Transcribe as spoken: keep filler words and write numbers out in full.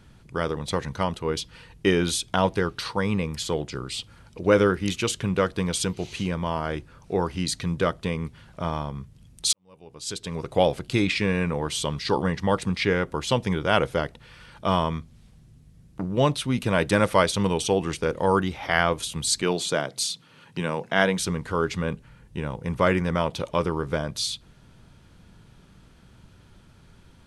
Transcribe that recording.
rather when Sergeant Comtois is out there training soldiers, whether he's just conducting a simple P M I or he's conducting um, some level of assisting with a qualification or some short-range marksmanship or something to that effect. Um, once we can identify some of those soldiers that already have some skill sets, you know, adding some encouragement, you know, inviting them out to other events,